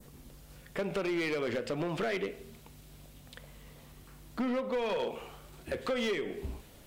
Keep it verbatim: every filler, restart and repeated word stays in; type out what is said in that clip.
Canto Ribeira Baixo a Monfraire, que jogou, acolheu